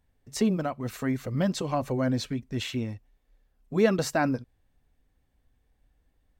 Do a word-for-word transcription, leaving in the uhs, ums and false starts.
Teaming up with Free for Mental Health Awareness Week this year, we understand that